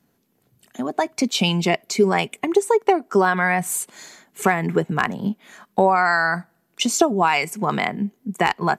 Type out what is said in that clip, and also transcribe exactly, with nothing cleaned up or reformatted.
I would like to change it to like, I'm just like their glamorous friend with money, or just a wise woman that lets